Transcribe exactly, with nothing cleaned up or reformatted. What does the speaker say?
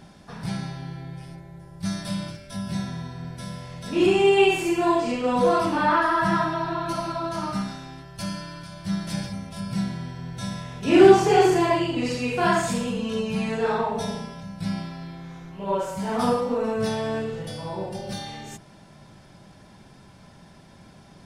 你心中紧落光芒 E os teus carinhos me fascinam Mostra o quanto